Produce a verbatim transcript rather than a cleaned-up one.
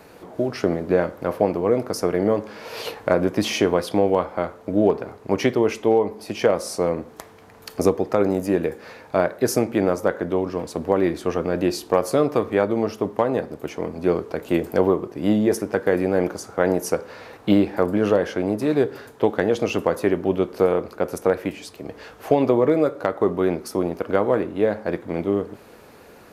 худшими для фондового рынка со времен две тысячи восьмого года. Учитывая, что сейчас за полторы недели эс энд пи, NASDAQ и Dow Jones обвалились уже на десять процентов, я думаю, что понятно, почему он делает такие выводы. И если такая динамика сохранится и в ближайшие недели, то, конечно же, потери будут катастрофическими. Фондовый рынок, какой бы индекс вы ни торговали, я рекомендую